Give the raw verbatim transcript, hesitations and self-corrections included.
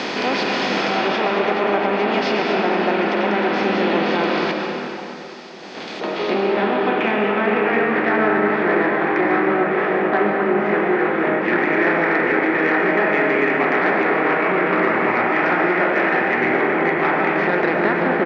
no solamente por la pandemia, sino fundamentalmente por la erupción del volcán. Emigramos porque a mi madre no le gustaba Venezuela, porque era un país muy inseguro. Son retrasos de